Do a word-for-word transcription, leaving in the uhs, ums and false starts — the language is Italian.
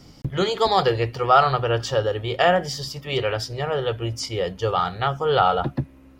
L'unico modo che trovarono per accedervi era di sostituire la signora della polizia, Giovanna, con Lala.